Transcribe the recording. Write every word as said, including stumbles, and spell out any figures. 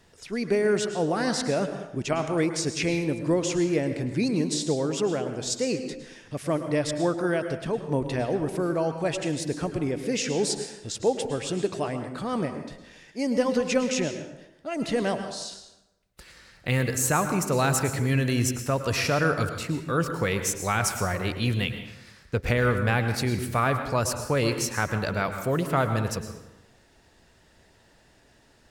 Three Bears Alaska, which operates a chain of grocery and convenience stores around the state. A front desk worker at the Tok Motel referred all questions to company officials. A spokesperson declined to comment. In Delta Junction, I'm Tim Ellis. And Southeast Alaska communities felt the shudder of two earthquakes last Friday evening. The pair of magnitude five plus quakes happened about forty-five minutes apart.